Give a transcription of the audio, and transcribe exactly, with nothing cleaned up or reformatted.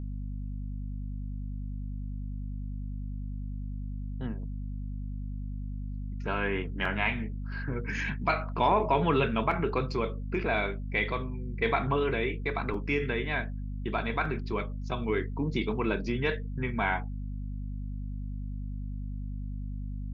Ừm. Trời, mèo nhanh. Bắt có có một lần nó bắt được con chuột, tức là cái con cái bạn mơ đấy, cái bạn đầu tiên đấy nha, thì bạn ấy bắt được chuột, xong rồi cũng chỉ có một lần duy nhất, nhưng mà